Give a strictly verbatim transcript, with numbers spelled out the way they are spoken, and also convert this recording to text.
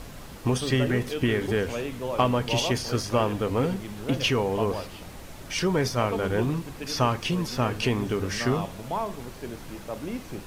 Musibet birdir ama kişi sızlandı mı iki olur. Şu mezarların sakin sakin duruşu